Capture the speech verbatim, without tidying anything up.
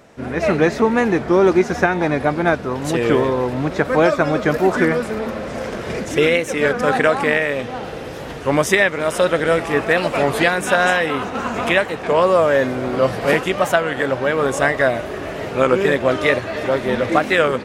Es un resumen de todo lo que hizo Sanga en el campeonato, mucho, sí. mucha fuerza, mucho empuje. Sí, sí, yo creo que, como siempre, nosotros creo que tenemos confianza y, y creo que todo, el, los equipos saben que los huevos de Sanga no los tiene cualquiera. Creo que los partidos